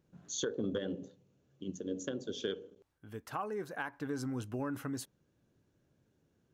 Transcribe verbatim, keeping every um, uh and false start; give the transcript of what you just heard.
circumvent internet censorship. Vitaliev's activism was born from his